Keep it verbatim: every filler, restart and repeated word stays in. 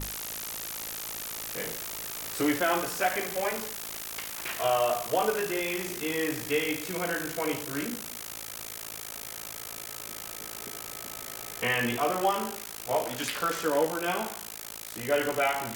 Okay. So we found the second point. Uh, one of the days is day two hundred twenty-three. And the other one, well, you just cursor over now. So you got to go back and